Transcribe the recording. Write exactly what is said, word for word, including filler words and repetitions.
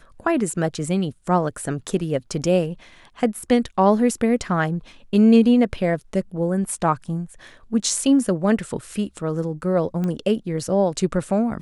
quite as much as any frolicsome kitty of today, had spent all her spare time in knitting a pair of thick woolen stockings, which seems a wonderful feat for a little girl only eight years old to perform.